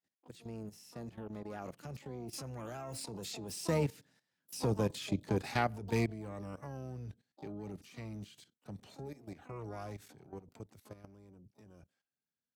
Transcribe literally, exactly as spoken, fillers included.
which means send her maybe out of country, somewhere else, so that she was safe, so that she could have the baby on her own. It would have changed completely her life. It would have put the family in a, in a